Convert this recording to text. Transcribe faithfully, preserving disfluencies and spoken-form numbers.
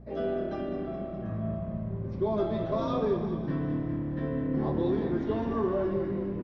It's gonna be cloudy. I believe it's gonna rain.